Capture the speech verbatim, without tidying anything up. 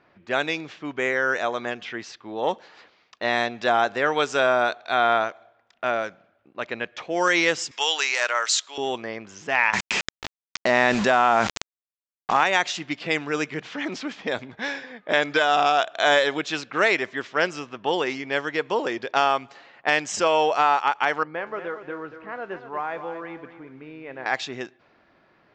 Dunning-Foubert Elementary School. And uh, there was a, a, a like a notorious bully at our school named Zach. And uh, I actually became really good friends with him, and uh, uh, which is great. If you're friends with the bully, you never get bullied. Um, and so uh, I, I remember there, there was kind of this rivalry between me and actually his,